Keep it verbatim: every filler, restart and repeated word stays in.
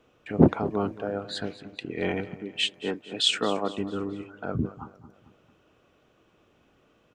of carbon dioxide in the air reached an extraordinary level.